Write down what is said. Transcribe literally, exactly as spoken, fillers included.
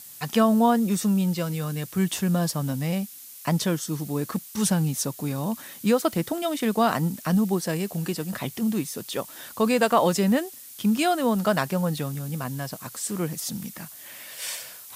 나경원, 유승민 전 의원의 불출마 선언에 안철수 후보의 급부상이 있었고요. 이어서 대통령실과 안, 안 후보 사이에 공개적인 갈등도 있었죠. 거기에다가 어제는 김기현 의원과 나경원 전 의원이 만나서 악수를 했습니다.